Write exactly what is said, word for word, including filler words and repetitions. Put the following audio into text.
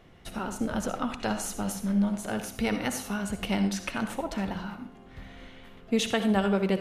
Phasen, also auch das, was man sonst als P M S-Phase kennt, kann Vorteile haben. Wir sprechen darüber, wie der